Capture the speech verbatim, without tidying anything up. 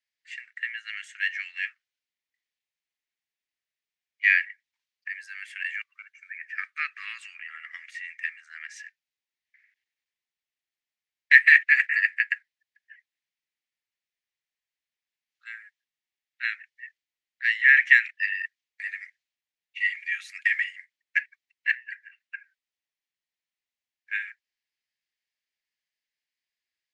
Şimdi temizleme süreci oluyor. Yani temizleme süreci oluyor. Şimdi geç. Hatta daha zor yani hamsinin temizlemesi. Evet, evet. Ben yerken e, benim şeyim diyorsun, emeğim. Evet.